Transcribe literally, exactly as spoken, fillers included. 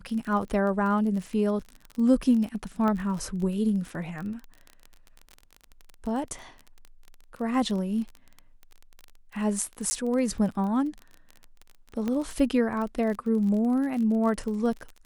walking out there around in the field, looking at the farmhouse, waiting for him. But gradually, as the stories went on, the little figure out there grew more and more to look